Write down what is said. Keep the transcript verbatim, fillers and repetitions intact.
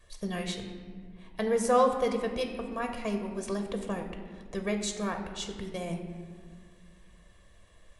to the notion, and resolved that if a bit of my cable was left afloat, the red stripe should be there.